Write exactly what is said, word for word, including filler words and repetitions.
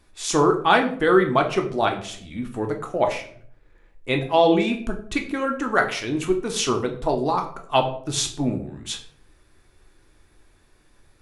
Sir, I'm very much obliged to you for the caution, and I'll leave particular directions with the servant to lock up the spoons."